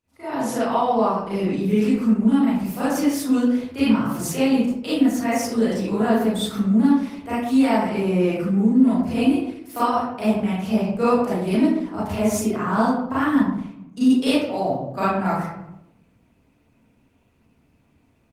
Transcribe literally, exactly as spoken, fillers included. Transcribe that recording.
Over øh, i hvilke kommuner man kan få tilskud. Det er meget forskelligt. enogtres ud af de otteoghalvfems kommuner, der giver øh, kommunen nogle penge for, at man kan gå derhjemme og passe sit eget barn i et år, godt nok.